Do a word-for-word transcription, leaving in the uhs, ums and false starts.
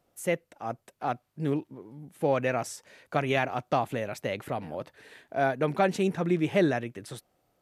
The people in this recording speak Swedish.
sätt att, att nu få deras karriär att ta flera steg framåt. Uh, de kanske inte har blivit heller riktigt så